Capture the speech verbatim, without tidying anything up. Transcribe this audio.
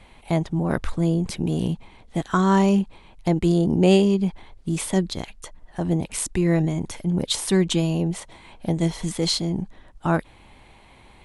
and more plain to me that I am being made the subject of an experiment in which Sir James and the physician are